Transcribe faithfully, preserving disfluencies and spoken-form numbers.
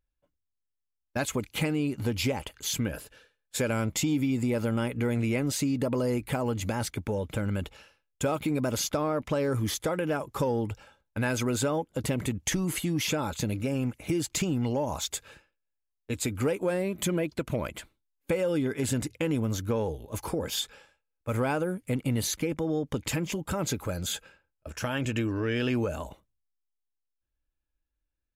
That's what Kenny the Jet Smith said on T V the other night during the N C double A college basketball tournament, talking about a star player who started out cold and as a result attempted too few shots in a game his team lost. It's a great way to make the point. Failure isn't anyone's goal, of course, but rather an inescapable potential consequence of trying to do really well.